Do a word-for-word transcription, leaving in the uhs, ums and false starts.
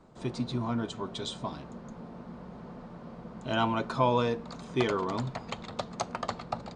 fifty-two hundreds work just fine. And I'm going to call it theater room.